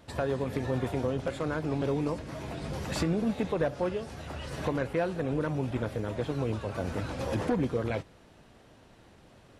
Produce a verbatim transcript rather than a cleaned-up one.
Estadio con cincuenta y cinco mil personas, número uno, sin ningún tipo de apoyo comercial de ninguna multinacional, que eso es muy importante. El público es la